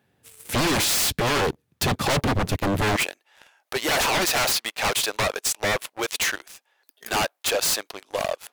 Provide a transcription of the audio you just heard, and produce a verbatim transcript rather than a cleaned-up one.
fierce spirit to call people to conversion. But yeah, it always has to be couched in love. It's love with truth, not just simply love.